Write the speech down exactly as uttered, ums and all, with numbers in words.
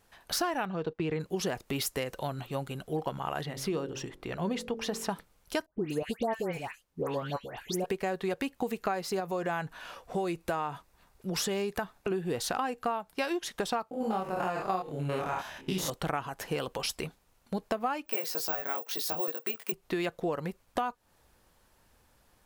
Sairaanhoitopiirin useat pisteet on jonkin ulkomaalaisen sijoitusyhtiön omistuksessa. Ja tulia pitää tehdä, jolloin nopeasti läpikäytyjä pikkuvikaisia voidaan hoitaa useita lyhyessä aikaa ja yksikkö saa kunnalta tai kaupungilta isot rahat helposti. Mutta vaikeissa sairauksissa hoito pitkittyy ja kuormittaa.